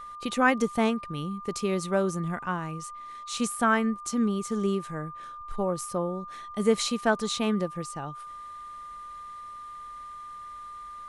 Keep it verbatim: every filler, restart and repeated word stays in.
She tried to thank me. The tears rose in her eyes. She signed to me to leave her, poor soul, as if she felt ashamed of herself.